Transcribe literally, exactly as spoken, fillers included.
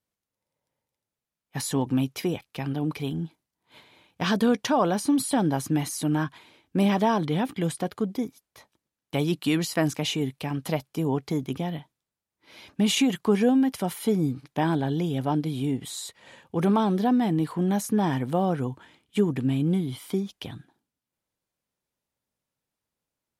Jag såg mig tvekande omkring. Jag hade hört talas om söndagsmässorna, men jag hade aldrig haft lust att gå dit. Jag gick ur Svenska kyrkan trettio år tidigare. Men kyrkorummet var fint med alla levande ljus, och de andra människornas närvaro gjorde mig nyfiken.